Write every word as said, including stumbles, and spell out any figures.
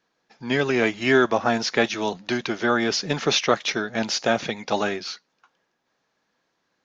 nearly a year behind schedule due to various infrastructure and staffing delays.